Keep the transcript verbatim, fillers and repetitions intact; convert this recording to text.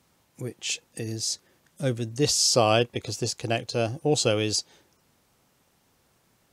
which is over this side, because this connector also is